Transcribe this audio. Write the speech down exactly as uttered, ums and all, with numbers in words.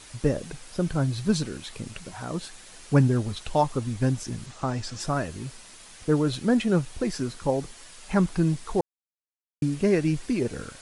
bed. Sometimes visitors came to the house, when there was talk of events in high society. There was mention of places called Hampton Court, the Gaiety Theatre,